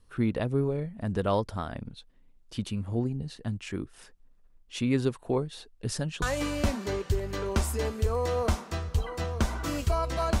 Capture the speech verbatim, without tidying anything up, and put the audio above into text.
create everywhere and at all times, teaching holiness and truth. She is, of course, essential.